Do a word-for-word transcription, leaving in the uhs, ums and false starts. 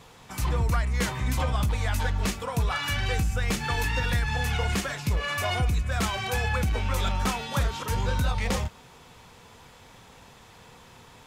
Still right here, y todavía se controla. This ain't no Telemundo special. The homies that I roll with for real come with.